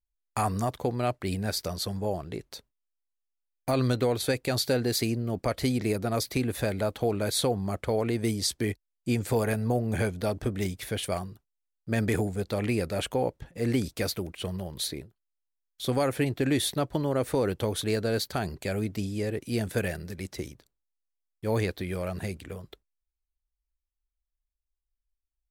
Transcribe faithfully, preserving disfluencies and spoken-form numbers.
Annat kommer att bli nästan som vanligt. Almedalsveckan ställdes in och partiledarnas tillfälle att hålla ett sommartal i Visby inför en månghövdad publik försvann. Men behovet av ledarskap är lika stort som någonsin. Så varför inte lyssna på några företagsledares tankar och idéer i en föränderlig tid? Jag heter Göran Hägglund.